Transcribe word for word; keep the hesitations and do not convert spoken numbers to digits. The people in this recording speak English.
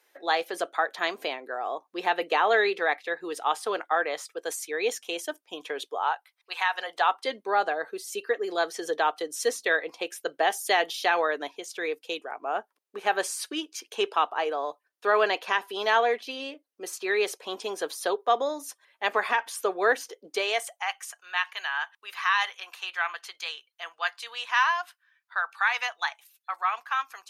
life as a part-time fangirl. We have a gallery director who is also an artist with a serious case of painter's block. We have an adopted brother who secretly loves his adopted sister and takes the best sad shower in the history of K-drama. We have a sweet K-pop idol. Throw in a caffeine allergy, mysterious paintings of soap bubbles, and perhaps the worst Deus Ex Machina we've had in K-drama to date. And what do we have? Her Private Life, a rom-com from